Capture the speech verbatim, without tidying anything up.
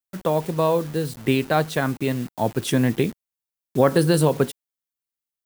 talk about this data champion opportunity. What is this opportunity?